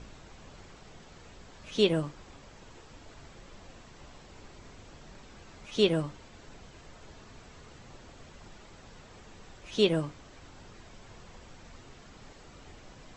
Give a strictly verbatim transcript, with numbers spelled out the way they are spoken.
Giro. Giro. Giro.